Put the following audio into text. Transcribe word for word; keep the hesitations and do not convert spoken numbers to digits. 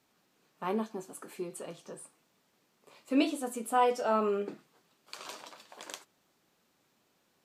Weihnachten ist was Gefühlsechtes. Für mich ist das die Zeit, ähm,